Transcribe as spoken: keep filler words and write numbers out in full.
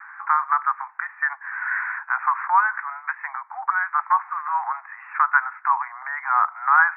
und hab da so ein bisschen äh, verfolgt und ein bisschen gegoogelt, was machst du so, und ich fand deine Story mega nice.